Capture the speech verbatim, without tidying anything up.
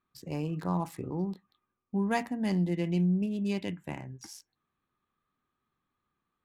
A. Garfield, who recommended an immediate advance.